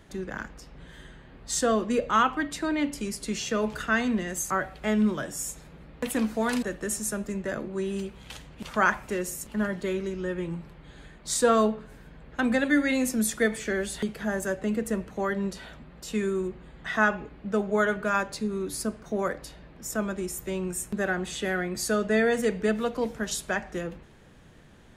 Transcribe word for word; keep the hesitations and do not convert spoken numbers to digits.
do that. So the opportunities to show kindness are endless. It's important that this is something that we practice in our daily living. So I'm going to be reading some scriptures because I think it's important to have the Word of God to support some of these things that I'm sharing. So there is a biblical perspective